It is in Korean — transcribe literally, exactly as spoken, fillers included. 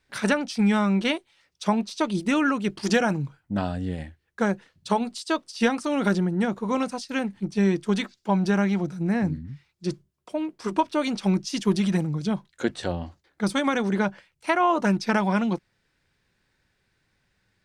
가장 중요한 게 정치적 이데올로기의 부재라는 거예요. 아, 예. 그러니까 정치적 지향성을 가지면요, 그거는 사실은 이제 조직 범죄라기보다는 음. 이제 폭, 불법적인 정치 조직이 되는 거죠. 그렇죠. 그러니까 소위 말해 우리가 테러 단체라고 하는 것.